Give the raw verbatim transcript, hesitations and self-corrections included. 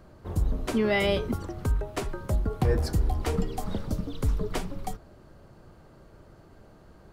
You're right. It's